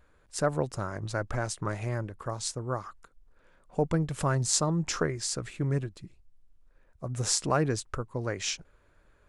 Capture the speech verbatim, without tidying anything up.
Several times I passed my hand across the rock, hoping to find some trace of humidity, of the slightest percolation.